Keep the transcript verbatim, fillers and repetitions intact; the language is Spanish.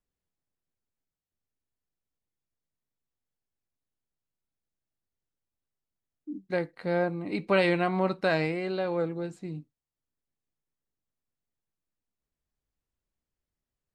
La carne. Y por ahí una mortadela o algo así.